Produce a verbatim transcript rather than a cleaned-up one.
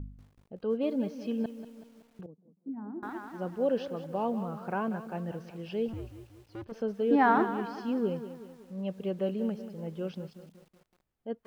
Эта уверенность сильно работает. Заборы, шлагбаумы, охрана, камеры слежения. Все это создает иллюзию силы, непреодолимости, надежности. Это